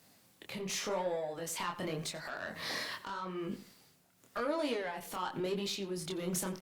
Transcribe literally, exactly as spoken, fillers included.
control this happening to her. Um, earlier, I thought maybe she was doing something